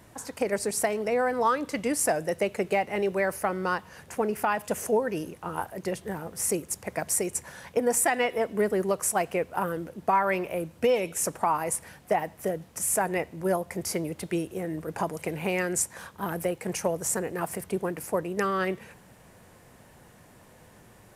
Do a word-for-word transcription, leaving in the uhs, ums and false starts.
Investigators are saying they are in line to do so, that they could get anywhere from uh, twenty-five to forty uh, additional seats, pickup seats. In the Senate, it really looks like it, um, barring a big surprise, that the Senate will continue to be in Republican hands. Uh, they control the Senate now fifty-one to forty-nine.